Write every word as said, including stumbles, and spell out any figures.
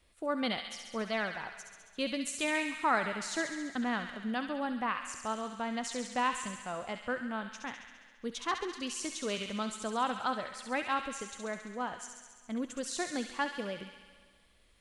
Four minutes, or thereabouts, he had been staring hard at a certain amount of number one Bass bottled by Messrs. Bass and Co. at Burton-on-Trent, which happened to be situated amongst a lot of others right opposite to where he was, and which was certainly calculated